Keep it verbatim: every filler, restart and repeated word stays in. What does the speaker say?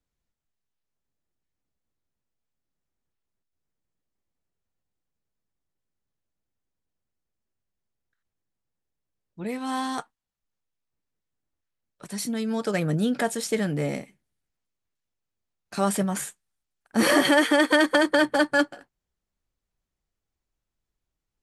これは、私の妹が今妊活してるんで、買わせます。